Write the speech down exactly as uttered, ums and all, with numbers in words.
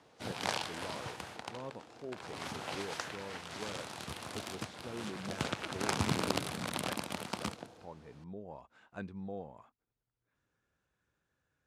said Mister Lorry, rather halting his reassuring words, that were slowly now forcing to impress themselves upon him more and more.